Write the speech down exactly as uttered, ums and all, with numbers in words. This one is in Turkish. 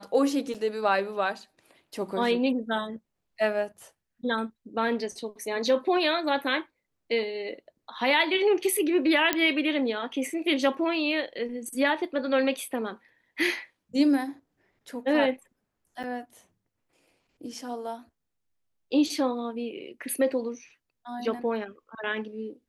O şekilde bir vibe'ı var. Çok hoş. Ay ne güzel. Evet. Finland bence çok yani Japonya zaten e, hayallerin ülkesi gibi bir yer diyebilirim ya. Kesinlikle Japonya'yı e, ziyaret etmeden ölmek istemem. Değil mi? Çok farklı. Evet. Evet. İnşallah. İnşallah bir kısmet olur. Aynen. Japonya herhangi bir